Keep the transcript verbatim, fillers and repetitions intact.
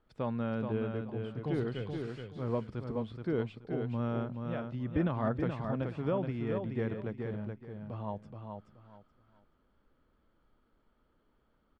van uh, de, de, de, de constructeurs, uh, wat betreft de constructeurs, om, uh, uh, ja, die je binnenharkt ja, als je gewoon even wel die, uh, die derde plek, uh, plek uh, behaalt. behaalt.